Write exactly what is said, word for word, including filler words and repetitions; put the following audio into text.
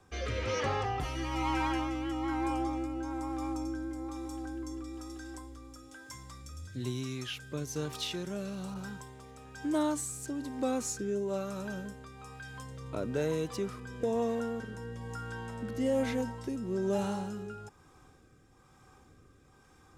Лишь позавчера нас судьба свела, а до этих пор где же ты была?